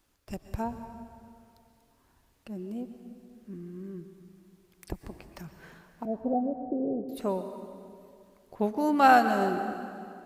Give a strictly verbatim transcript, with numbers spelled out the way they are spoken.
대파, 깻잎, 음, 떡볶이탕. 아, 그럼 혹시 저 고구마는